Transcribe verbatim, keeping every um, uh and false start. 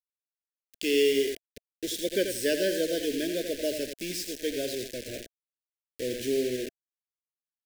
कि उस वक़्त ज़्यादा से ज़्यादा जो महंगा कपड़ा था तीस रुपये गज होता था, और जो